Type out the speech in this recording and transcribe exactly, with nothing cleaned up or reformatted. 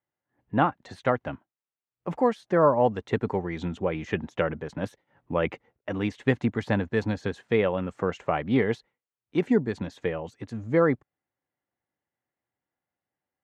not to start them. Of course, there are all the typical reasons why you shouldn't start a business, like at least fifty percent of businesses fail in the first five years. If your business fails, it's very